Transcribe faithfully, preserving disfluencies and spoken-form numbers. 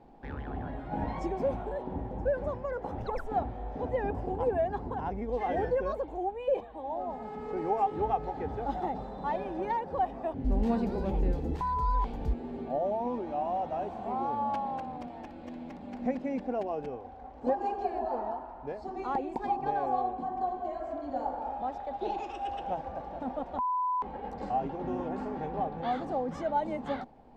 지금 소형 선물을 바뀌었어요. 어디 왜 곰이 왜 나와? 아기고 말이었어요? 어딜 봐서 곰이에요. 그 욕, 욕 안 먹겠죠? 아니 이해할 거예요. 너무 멋진 것 같아요. 어우 야 나이스 피그. 아... 팬케이크라고 하죠. 왜 팬케이크예요? 네? 아 이 사이 껴져서 네. 판독되었습니다. 맛있겠다. 아 이 정도 했으면 된 것 같아요. 아 그쵸 진짜 많이 했죠.